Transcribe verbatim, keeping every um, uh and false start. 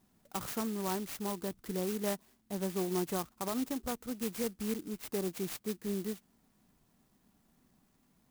Axşam mülayim şimal-qərb küləyi ilə əvəz olunacaq. Havanın temperaturu gecə bir üç dərəcə isti, gündüz